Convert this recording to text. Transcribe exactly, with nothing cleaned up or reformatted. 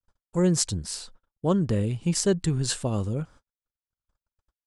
For instance, one day he said to his father,